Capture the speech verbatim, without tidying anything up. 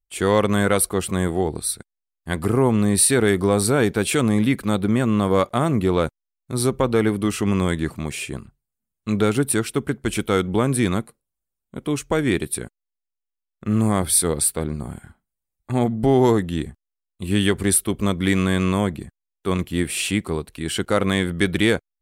Черные роскошные волосы, огромные серые глаза и точеный лик надменного ангела западали в душу многих мужчин. Даже тех, что предпочитают блондинок. Это уж поверите. Ну а все остальное. О боги! Ее преступно длинные ноги, тонкие в щиколотке и шикарные в бедре,